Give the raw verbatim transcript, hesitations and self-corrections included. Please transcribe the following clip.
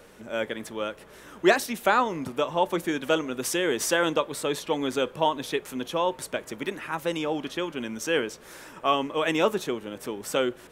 uh, getting to work. We actually found that halfway through the development of the series, Sarah and Duck was so strong as a partnership from the child perspective. We didn't have any older children in the series, um, or any other children at all. So